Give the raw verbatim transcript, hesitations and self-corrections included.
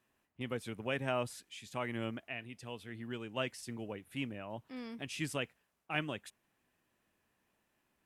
He invites her to the White House. She's talking to him, and he tells her he really likes single white female. Mm. And she's like, I'm like,